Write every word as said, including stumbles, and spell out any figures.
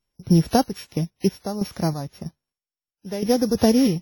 не в тапочке, и встала с кровати. Дойдя до батареи,